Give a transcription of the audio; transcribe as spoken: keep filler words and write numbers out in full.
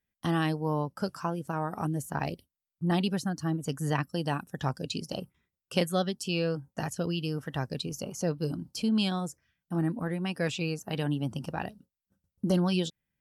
and I will cook cauliflower on the side. ninety percent of the time, it's exactly that for Taco Tuesday. Kids love it too. That's what we do for Taco Tuesday. So boom, two meals. And when I'm ordering my groceries, I don't even think about it. Then we'll usually